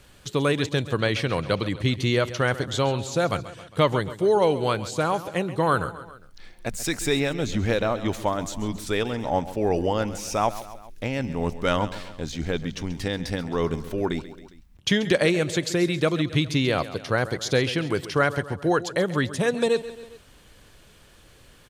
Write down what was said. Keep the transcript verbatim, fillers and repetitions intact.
The latest information on W P T F Traffic Zone seven, covering four oh one South and Garner. At six a m as you head out, you'll find smooth sailing on four oh one South and northbound as you head between ten ten Road and forty. Tune to A M six eighty W P T F, the traffic station with traffic reports every ten minutes.